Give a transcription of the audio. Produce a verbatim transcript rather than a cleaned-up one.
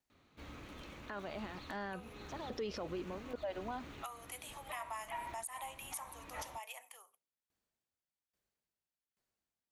À vậy hả? À, chắc là tùy khẩu vị mỗi người đúng không? Ừ, thế thì hôm nào bà bà ra đây đi, xong rồi tôi cho bà đi ăn thử.